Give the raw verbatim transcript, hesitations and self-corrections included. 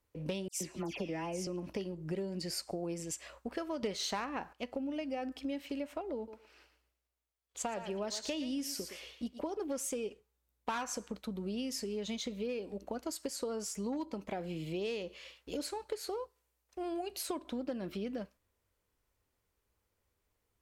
bens materiais, eu não tenho grandes coisas. O que eu vou deixar é como o legado que minha filha falou. Sabe? Sabe eu, eu acho, acho que é isso. isso. E quando você passa por tudo isso e a gente vê o quanto as pessoas lutam para viver, eu sou uma pessoa muito sortuda na vida.